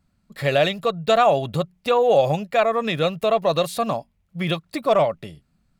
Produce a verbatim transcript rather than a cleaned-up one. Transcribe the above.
ଖେଳାଳିଙ୍କ ଦ୍ୱାରା ଔଦ୍ଧତ୍ୟ ଓ ଅହଙ୍କାରର ନିରନ୍ତର ପ୍ରଦର୍ଶନ ବିରକ୍ତିକର ଅଟେ।